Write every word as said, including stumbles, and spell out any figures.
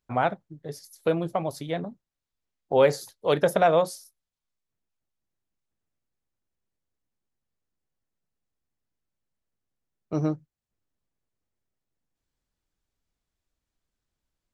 Mar, es- fue muy famosilla, ¿no? O es, ahorita está la dos. Ujú.